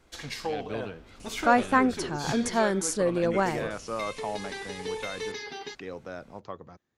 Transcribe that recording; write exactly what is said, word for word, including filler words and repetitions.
Control yeah, it. Let's try Guy thanked her and turned slowly away. Yeah, I saw a tall mech thing, which I just scaled that. I'll talk about it.